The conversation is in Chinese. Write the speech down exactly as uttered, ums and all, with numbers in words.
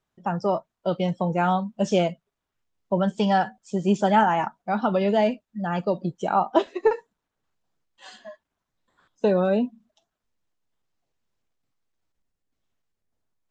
当做耳边风这样哦，而且我们新的实习生要来啊，然后他们又在拿一个比较，所以我会